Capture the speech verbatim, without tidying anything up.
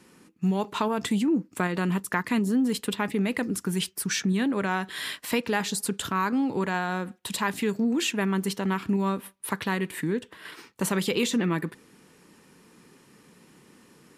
more power to you, weil dann hat es gar keinen Sinn, sich total viel Make-up ins Gesicht zu schmieren oder Fake Lashes zu tragen oder total viel Rouge, wenn man sich danach nur verkleidet fühlt. Das habe ich ja eh schon immer ge-